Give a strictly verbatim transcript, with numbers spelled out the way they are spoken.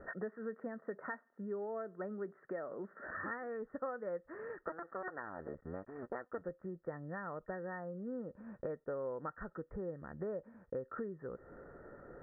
This is a chance to test your language skills. はい、そうです。このコーナーはですね、やっことちーちゃんがお互いに、えっと、まあ、各テーマで、えー、クイズを